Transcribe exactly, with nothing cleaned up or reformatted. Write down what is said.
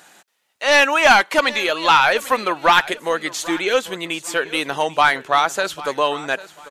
And we are coming to you live from the Rocket Mortgage Studios when you need certainty in the home buying process with a loan that